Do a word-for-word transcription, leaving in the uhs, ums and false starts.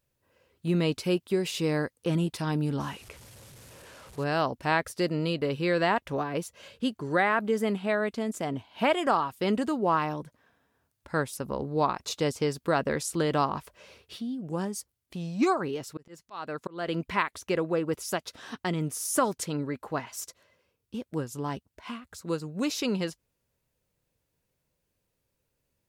You may take your share any time you like." Well, Pax didn't need to hear that twice. He grabbed his inheritance and headed off into the wild. Percival watched as his brother slid off. He was furious with his father for letting Pax get away with such an insulting request. It was like Pax was wishing his